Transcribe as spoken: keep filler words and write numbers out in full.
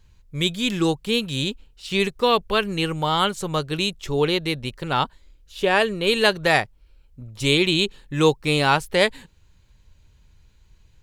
मिगी लोकें गी शिड़का उप्पर निर्माण समग्गरी छोड़े दे दिक्खना शैल नेईं लगदा ऐ जेह्ड़ी लोकें आस्तै नुकसानदेह् होई सकदी ऐ।